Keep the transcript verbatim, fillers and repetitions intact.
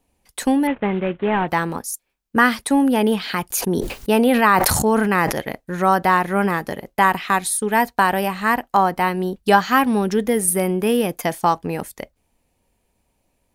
محتوم زندگی آدم هست. محتوم یعنی حتمی، یعنی ردخور نداره، را در رو نداره. در هر صورت برای هر آدمی یا هر موجود زنده اتفاق میفته.